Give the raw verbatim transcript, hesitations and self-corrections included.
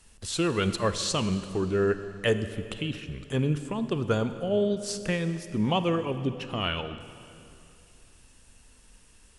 Servants are summoned for their edification, and in front of them all stands the mother of the child.